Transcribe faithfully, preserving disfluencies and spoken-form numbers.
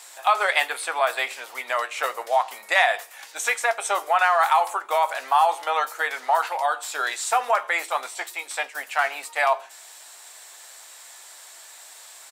Other end of civilization as we know it show, The Walking Dead. The six-episode, one-hour Alfred Gough and Miles Miller created martial arts series somewhat based on the sixteenth century Chinese tale